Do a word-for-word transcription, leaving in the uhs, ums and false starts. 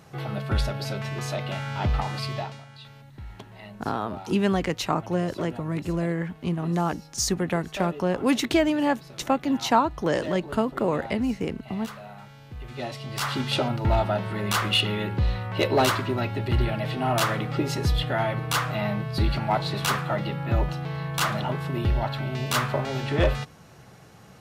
from the first episode to the second. I promise you that much. And so, um, uh, even like a chocolate, like a regular, you know, not super dark chocolate, which you can't even have fucking chocolate, like cocoa or anything. Oh my. If you guys can just keep showing the love, I'd really appreciate it. Hit like if you like the video, and if you're not already, please hit subscribe, and so you can watch this drift car get built, and then hopefully watch me in Formula Drift.